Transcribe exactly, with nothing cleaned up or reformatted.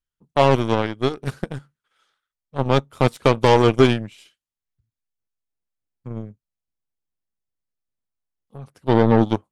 Ağrı Dağı'ydı. Ama Kaçkar Dağları da iyiymiş. Hı. Artık olan oldu.